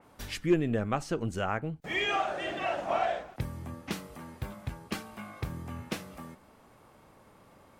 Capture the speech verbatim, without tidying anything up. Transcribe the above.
spüren in der Masse und sagen: Wir sind das Volk!